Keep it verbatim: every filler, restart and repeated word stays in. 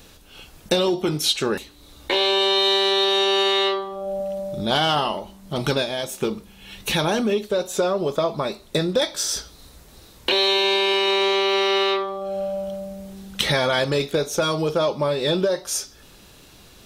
an open string. Now I'm going to ask them, can I make that sound without my index? Can I make that sound without my index?